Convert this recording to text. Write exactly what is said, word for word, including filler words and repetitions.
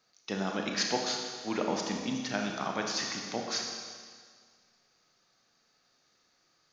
Der Name Xbox wurde aus dem internen Arbeitstitel "Box!